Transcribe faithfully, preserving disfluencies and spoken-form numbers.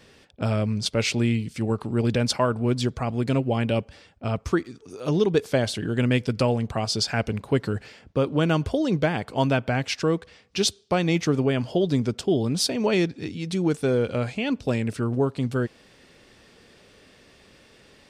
Um, especially if you work really dense hardwoods, you're probably going to wind up uh, pre- a little bit faster. You're going to make the dulling process happen quicker. But when I'm pulling back on that backstroke, just by nature of the way I'm holding the tool, in the same way it, you do with a, a hand plane if you're working very...